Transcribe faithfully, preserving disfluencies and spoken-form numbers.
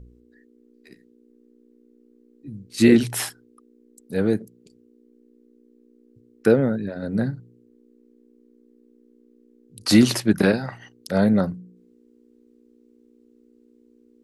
Cilt. Evet, değil mi yani? Cilt bir de. Aynen.